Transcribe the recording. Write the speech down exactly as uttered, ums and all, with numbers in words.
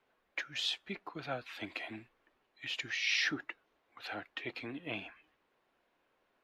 To speak without thinking is to shoot without taking aim.